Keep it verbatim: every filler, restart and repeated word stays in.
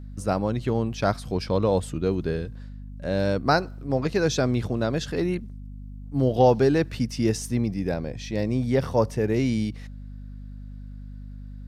زمانی که اون شخص خوشحال و آسوده بوده. من موقعی که داشتم میخوندمش خیلی مقابل پی تی اس دی میدیدمش، یعنی یه خاطره ای